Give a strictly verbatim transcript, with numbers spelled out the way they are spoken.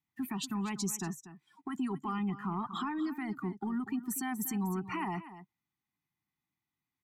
Professional Register. Whether you're buying a car, hiring a vehicle, or looking for servicing or repair,